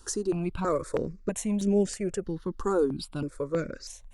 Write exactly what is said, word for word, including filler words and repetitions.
exceedingly powerful, but seems more suitable for prose than for verse.